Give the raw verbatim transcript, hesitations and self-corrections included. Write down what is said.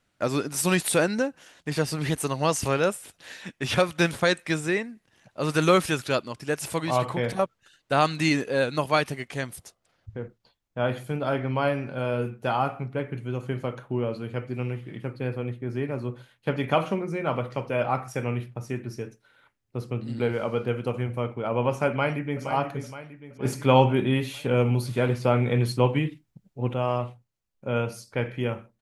Also, es ist noch nicht zu Ende. Nicht, dass du mich jetzt nochmal spoilerst. Ich habe den Fight gesehen. Also, der läuft jetzt gerade noch. Die letzte Folge, die ich Ah, geguckt okay. habe, da haben die äh, noch weiter gekämpft. Okay. Ja, ich finde allgemein, äh, der Arc mit Blackbeard wird auf jeden Fall cool. Also ich habe den noch nicht, ich habe den jetzt noch nicht gesehen. Also ich habe den Kampf schon gesehen, aber ich glaube, der Arc ist ja noch nicht passiert bis jetzt. Das mit Mhm. Blackbeard, aber der wird auf jeden Fall cool. Aber was halt mein Lieblings-Arc ist, ist, glaube ich, äh, muss ich ehrlich sagen, Enies Lobby oder äh, Skypiea.